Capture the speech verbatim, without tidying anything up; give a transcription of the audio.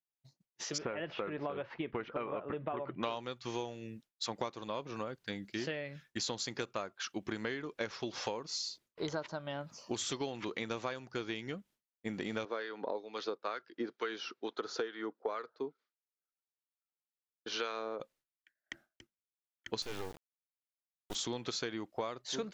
certo, era descobrir logo certo. a seguir, porque pois, a, a, porque normalmente vão, são quatro nobres, não é? Que têm aqui. Sim. E são cinco ataques. O primeiro é full force. Exatamente. O segundo ainda vai um bocadinho, ainda, ainda vai um, algumas de ataque, e depois o terceiro e o quarto já... Ou seja, o segundo, terceiro e o quarto... O segundo,